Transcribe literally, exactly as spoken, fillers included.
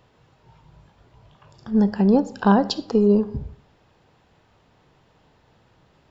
наконец а четыре